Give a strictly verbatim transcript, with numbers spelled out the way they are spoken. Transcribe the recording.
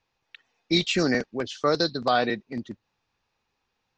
Each unit was further divided into